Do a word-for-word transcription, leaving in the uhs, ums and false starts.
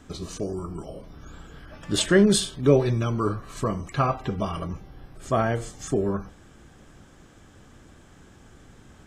as the forward roll. The strings go in number from top to bottom, five, four,